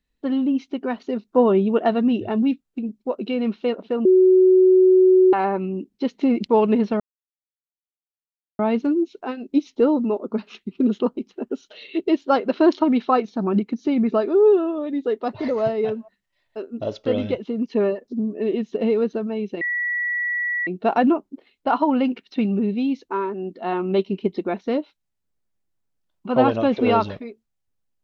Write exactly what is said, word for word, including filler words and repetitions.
the least aggressive boy you will ever meet, and we've been getting him film, film um just to broaden his horizons, and he's still not aggressive in the slightest. It's like the first time he fights someone, you can see him, he's like, oh, and he's like backing away, and, and That's then he brilliant. gets into it. And it's it was amazing. But I'm not that whole link between movies and um, making kids aggressive. But then I Probably not suppose we true, are. is it? Cre-